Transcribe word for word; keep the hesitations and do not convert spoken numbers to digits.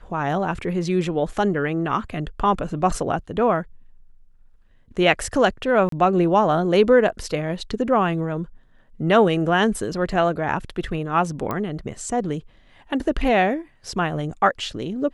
while, after his usual thundering knock and pompous bustle at the door, the ex-collector of Bogliwalla laboured upstairs to the drawing-room. Knowing glances were telegraphed between Osborne and Miss Sedley, and the pair, smiling archly, looked